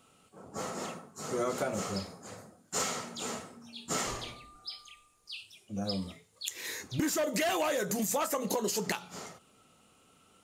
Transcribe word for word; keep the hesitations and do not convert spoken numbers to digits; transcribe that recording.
Kwa kana kwa. Bishop Gay why you do fast some kono suta.